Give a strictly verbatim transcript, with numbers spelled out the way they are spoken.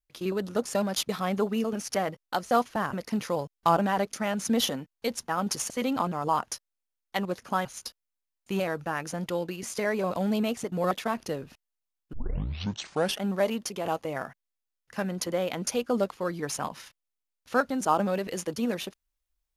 He would look so much behind the wheel instead of self-amid control, automatic transmission. It's bound to sitting on our lot. And with Kleist, the airbags and Dolby stereo only makes it more attractive. It's fresh and ready to get out there. Come in today and take a look for yourself. Firkins Automotive is the dealership.